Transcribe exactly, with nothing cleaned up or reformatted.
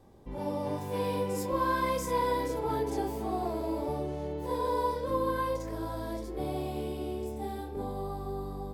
All things wise and wonderful, the Lord God made them all.